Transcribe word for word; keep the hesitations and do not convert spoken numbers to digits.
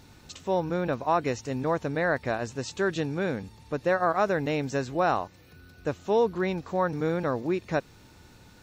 The full moon of August in North America is the sturgeon moon, but there are other names as well. The full green corn moon or wheat cut